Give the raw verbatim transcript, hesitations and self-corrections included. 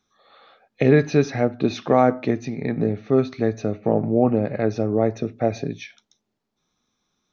Editors have described getting in their first letter from Warner as a rite of passage.